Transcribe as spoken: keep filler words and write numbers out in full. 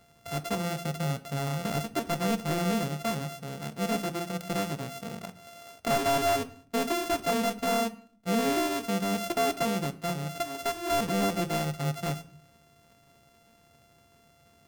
앞서보는 신청했지만 아직도 가방에 관련은 열리지 않았습니다. 잃어버린 상태라 되었습니다. 그러면 이준석 전 대표 문재인 정부의 시발점이었던 삼성 의혹에 대한 정책